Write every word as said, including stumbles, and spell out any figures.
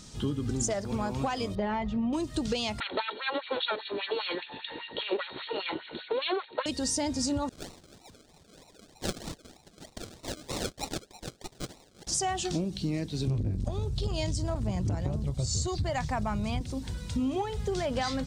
Tudo brinco. Certo, com uma qualidade muito bem acabada. oitocentos e noventa. Sérgio? um quinhentos e noventa. um quinhentos e noventa, olha, um super acabamento, muito legal, uma